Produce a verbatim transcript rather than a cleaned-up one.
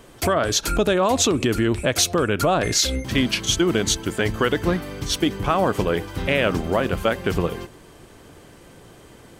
price, but they also give you expert advice, teach students to think critically, speak powerfully, and write effectively.